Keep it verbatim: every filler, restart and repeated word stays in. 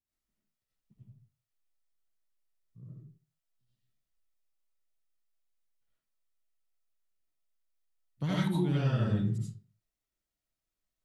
Bakugan.